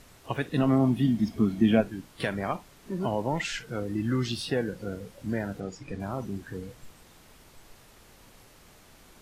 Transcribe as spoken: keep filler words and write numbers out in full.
En fait, énormément de villes disposent déjà de caméras. Mmh. En revanche, euh, les logiciels euh, qu'on met à l'intérieur de ces caméras, donc euh,